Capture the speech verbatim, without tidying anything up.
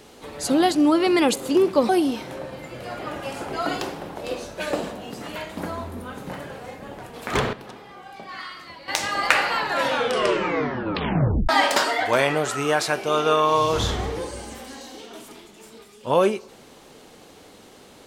Son las nueve menos cinco. ¡Ay! Buenos días a todos. Hoy